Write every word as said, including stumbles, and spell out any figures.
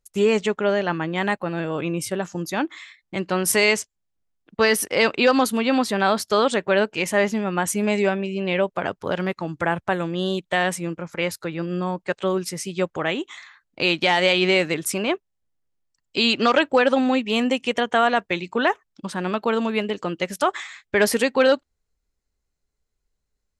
diez, yo creo, de la mañana cuando inició la función. Entonces, pues eh, íbamos muy emocionados todos. Recuerdo que esa vez mi mamá sí me dio a mí dinero para poderme comprar palomitas y un refresco y uno que otro dulcecillo por ahí, eh, ya de ahí de- del cine. Y no recuerdo muy bien de qué trataba la película, o sea, no me acuerdo muy bien del contexto, pero sí recuerdo